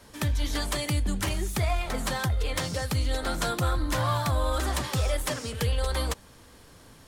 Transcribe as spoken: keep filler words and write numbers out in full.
Noches yo seré tu princesa y en el castillo nos amamos. Quieres ser mi rey, lo